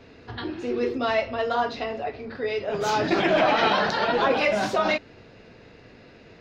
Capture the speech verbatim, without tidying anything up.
See, with my, my large hand, I can create a large I get sonic